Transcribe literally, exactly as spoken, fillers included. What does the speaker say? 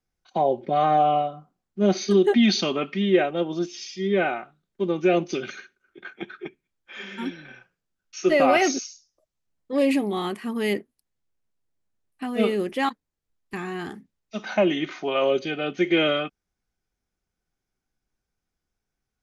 好吧，那是匕首的匕呀，那不是七呀，不能这样整，啊，是对，我也不把四为什么他会他会这有这样的答案。这太离谱了，我觉得这个